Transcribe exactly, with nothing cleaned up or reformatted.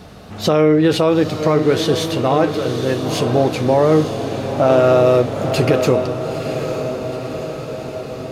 So yes, I need to progress this tonight and then some more tomorrow uh, to get to a